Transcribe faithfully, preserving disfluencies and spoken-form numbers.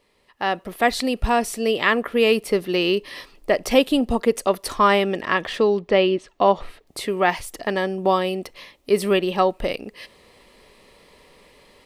uh, professionally, personally, and creatively, that taking pockets of time and actual days off to rest and unwind is really helping.